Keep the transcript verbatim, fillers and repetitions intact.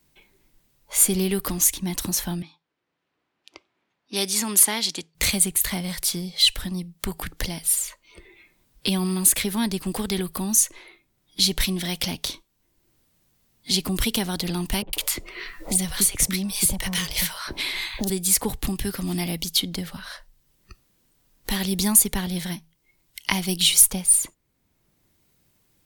C'est l'éloquence qui m'a transformée. Il y a dix ans de ça, j'étais très extravertie, je prenais beaucoup de place. Et en m'inscrivant à des concours d'éloquence, j'ai pris une vraie claque. J'ai compris qu'avoir de l'impact, savoir s'exprimer, c'est pas parler fort, faire des discours pompeux comme on a l'habitude de voir. Parler bien, c'est parler vrai, avec justesse.